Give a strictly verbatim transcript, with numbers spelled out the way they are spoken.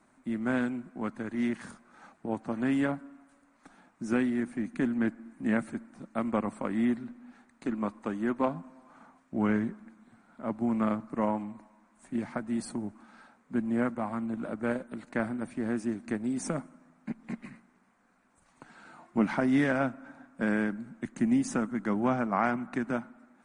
إيمان وتاريخ وطنية، زي في كلمة نيافة أنبا رفائيل كلمة طيبة، وأبونا برام في حديثه بالنيابة عن الآباء الكهنة في هذه الكنيسة. والحقيقة الكنيسة بجوها العام كده